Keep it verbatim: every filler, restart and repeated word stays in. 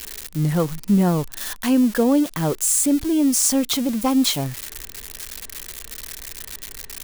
No, no, I am going out simply in search of adventure.